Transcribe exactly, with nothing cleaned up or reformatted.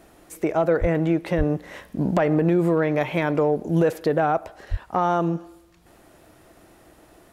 The other end you can, by maneuvering a handle, lift it up. Um,